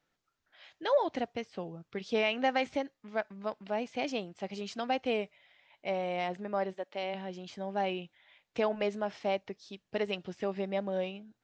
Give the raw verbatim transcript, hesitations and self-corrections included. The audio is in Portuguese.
Não outra pessoa, porque ainda vai ser, va- va- vai ser a gente, só que a gente não vai ter é, as memórias da Terra, a gente não vai ter o mesmo afeto que, por exemplo, se eu ver minha mãe.